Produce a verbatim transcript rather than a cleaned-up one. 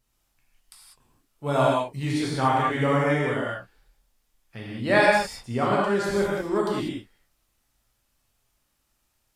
well, he's just not going to be going anywhere. And yet, DeAndre Swift, the rookie,